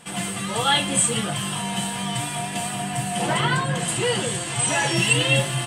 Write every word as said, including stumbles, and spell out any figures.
お相手するわ。ラウンドツー、レディー